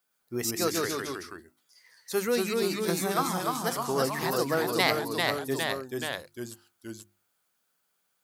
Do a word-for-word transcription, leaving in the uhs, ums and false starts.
do a skill tree. tree. So it's really, so really, really, really like, oh, that's cool. Like, you have to learn that. There's, there's, there's, there's